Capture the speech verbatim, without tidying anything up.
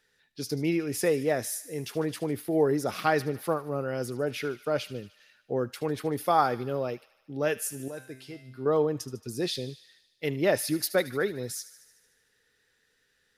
just immediately say, yes, in twenty twenty-four, he's a Heisman front runner as a redshirt freshman, or twenty twenty-five, you know, like let's let the kid grow into the position. And yes, you expect greatness.